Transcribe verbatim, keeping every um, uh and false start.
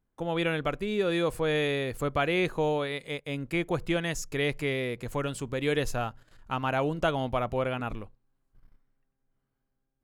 ¿Cómo vieron el partido? Digo, ¿fue, fue parejo? ¿En qué cuestiones crees que, que fueron superiores a, a Marabunta como para poder ganarlo?